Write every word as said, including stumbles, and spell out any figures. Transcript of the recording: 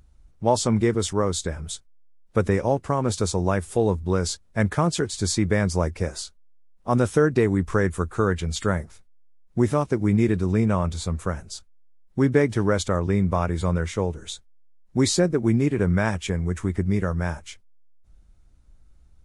while some gave us rose stems. But they all promised us a life full of bliss, and concerts to see bands like Kiss. On the third day we prayed for courage and strength. We thought that we needed to lean on to some friends. We begged to rest our lean bodies on their shoulders. We said that we needed a match in which we could meet our match.